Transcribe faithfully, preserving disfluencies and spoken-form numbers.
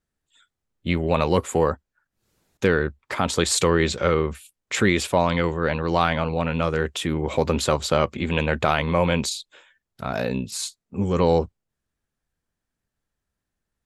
you want to look for. There are constantly stories of trees falling over and relying on one another to hold themselves up, even in their dying moments, uh, and little